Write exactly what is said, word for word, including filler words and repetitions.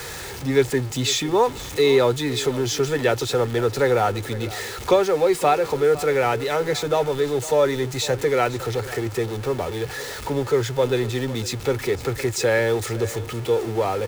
divertentissimo. E oggi sono, sono svegliato, c'era meno tre gradi, quindi cosa vuoi fare con meno tre gradi? Anche se dopo vengono fuori ventisette gradi, cosa che ritengo improbabile, comunque non si può andare in giro in bici. Perché? Perché c'è un freddo fottuto uguale.